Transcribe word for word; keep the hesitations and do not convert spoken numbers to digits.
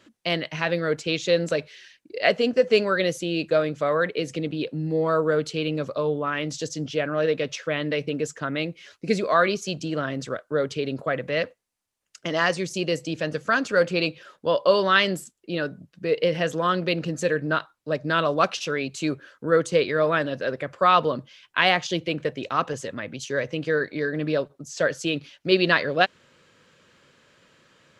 and having rotations. Like, I think the thing we're going to see going forward is going to be more rotating of O lines just in general. Like a trend I think is coming because you already see D lines ro- rotating quite a bit. And as you see this defensive fronts rotating, well, O lines, you know, it has long been considered not like not a luxury to rotate your O line. That's like a problem. I actually think that the opposite might be true. I think you're, you're going to be able to start seeing maybe not your left